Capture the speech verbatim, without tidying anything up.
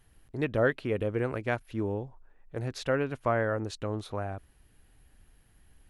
In the dark, he had evidently got fuel and had started a fire on the stone slab.